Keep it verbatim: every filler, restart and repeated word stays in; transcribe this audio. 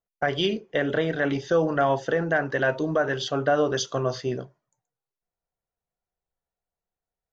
Allí, el rey realizó una ofrenda ante la tumba del soldado desconocido.